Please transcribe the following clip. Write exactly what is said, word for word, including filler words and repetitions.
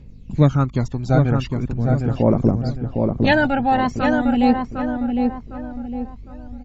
Ular hamkasbimizga berishga e'tiboringizga havola qilamiz. Yana bir bor assalomu alaykum.